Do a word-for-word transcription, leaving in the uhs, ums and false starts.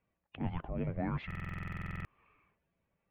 of the coronavirus.